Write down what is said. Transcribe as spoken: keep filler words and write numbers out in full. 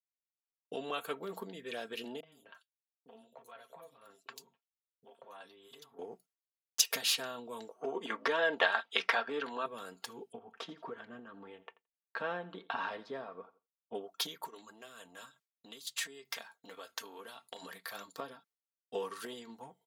Omu mwaka gw'enkumi ibiri abiri nana omu kubara kw'abantu okwabireho kikashangwa ngu Uganda ekaba erimu abantu obukaikuru ana na mwenda kandi ahari aba obukaikuru munaana n'ekicweka nibatuura omuri Kampala, orurembo